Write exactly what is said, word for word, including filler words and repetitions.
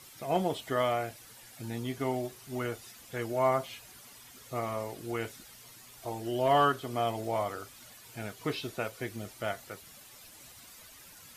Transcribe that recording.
it's almost dry, and then you go with a wash uh, with a large amount of water, and it pushes that pigment back. That